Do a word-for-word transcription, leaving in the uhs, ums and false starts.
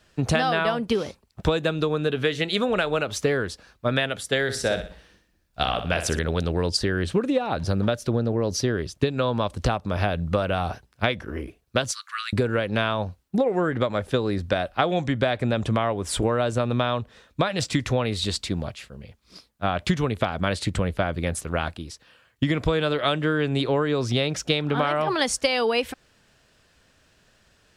ten no, now. Don't do it. Played them to win the division. Even when I went upstairs, my man upstairs said, uh, Mets are going to win the World Series. What are the odds on the Mets to win the World Series? Didn't know them off the top of my head, but uh, I agree. Mets look really good right now. A little worried about my Phillies bet. I won't be backing them tomorrow with Suarez on the mound. Minus two twenty is just too much for me. Uh, two twenty-five, minus two twenty-five against the Rockies. You going to play another under in the Orioles-Yanks game tomorrow? I think I'm going to stay away from